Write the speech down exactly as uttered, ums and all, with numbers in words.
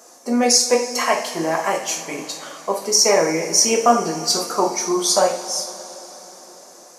The most spectacular attribute of this area is the abundance of cultural sites.